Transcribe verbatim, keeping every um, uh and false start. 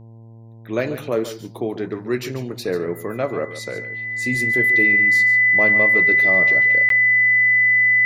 Glenn Close recorded original material for another episode, season fifteen's My Mother the Carjacker.